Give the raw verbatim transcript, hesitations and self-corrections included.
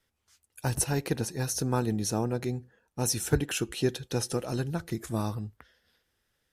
Als Heike das erste Mal in die Sauna ging, war sie völlig schockiert, dass dort alle nackig waren.